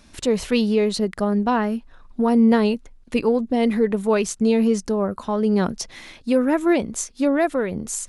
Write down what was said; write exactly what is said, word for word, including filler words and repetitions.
After three years had gone by, one night, the old man heard a voice near his door calling out, "Your reverence, your reverence!"